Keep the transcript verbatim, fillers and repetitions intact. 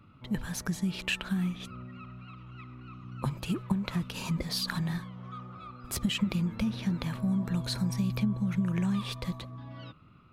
übers Gesicht streicht und die untergehende Sonne zwischen den Dächern der Wohnblocks von Zeytinburnu leuchtet